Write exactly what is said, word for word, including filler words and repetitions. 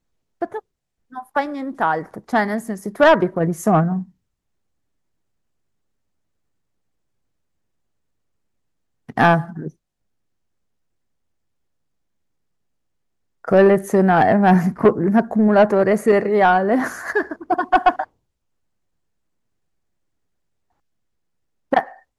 Perché non fai nient'altro? Cioè, nel senso, i tuoi hobby quali sono? Ah, collezionare, ma co- l'accumulatore seriale. Beh,